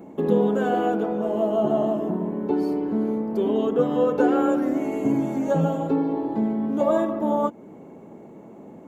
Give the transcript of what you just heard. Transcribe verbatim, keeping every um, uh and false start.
Toda Damas, todo daría, no importa.